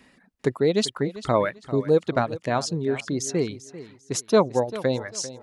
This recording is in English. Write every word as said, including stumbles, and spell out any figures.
The greatest Greek poet, who lived about a thousand years B C, is still world famous.